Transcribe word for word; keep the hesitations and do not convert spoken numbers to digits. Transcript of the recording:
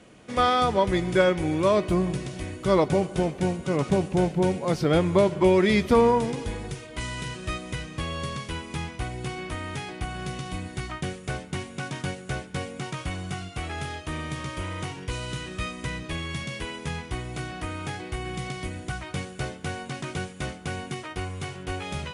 Máma minden mulatom, kalapom pom pom, kalapom pom pom, a szemembe borító.